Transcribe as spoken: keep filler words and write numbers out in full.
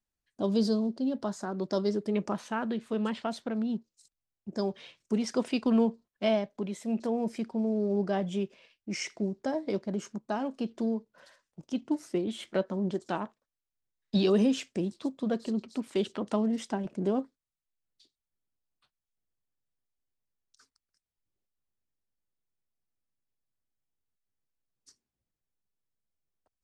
Talvez eu não tenha passado, ou talvez eu tenha passado e foi mais fácil para mim. Então, por isso que eu fico no. É, por isso então eu fico num lugar de escuta. Eu quero escutar o que tu, o que tu fez para estar onde tá. E eu respeito tudo aquilo que tu fez para estar onde está, entendeu?